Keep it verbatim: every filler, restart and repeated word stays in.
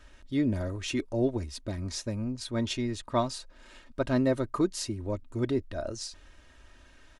You know she always bangs things when she is cross, but I never could see what good it does."